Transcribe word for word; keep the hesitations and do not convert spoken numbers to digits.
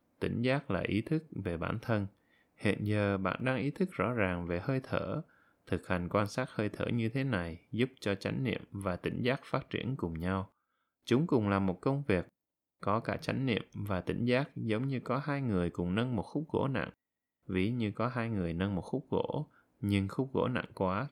Tỉnh giác là ý thức về bản thân. Hiện giờ bạn đang ý thức rõ ràng về hơi thở. Thực hành quan sát hơi thở như thế này giúp cho chánh niệm và tỉnh giác phát triển cùng nhau. Chúng cùng làm một công việc. Có cả chánh niệm và tỉnh giác giống như có hai người cùng nâng một khúc gỗ nặng. Ví như có hai người nâng một khúc gỗ, nhưng khúc gỗ nặng quá